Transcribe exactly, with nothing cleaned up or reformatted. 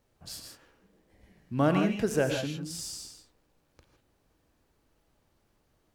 Money and possessions,